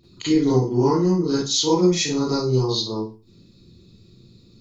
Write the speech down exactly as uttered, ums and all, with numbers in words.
Kiwnął dłonią, lecz słowem się nadal nie ozwał.